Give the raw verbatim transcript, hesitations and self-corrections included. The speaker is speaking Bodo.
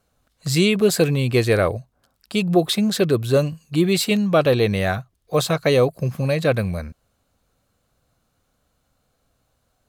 जि बोसोरनि गेजेराव, किकबक्सिंग सोदोबजों गिबिसिन बादायलायनाया असाकायाव खुंफुंनाय जादोंमोन।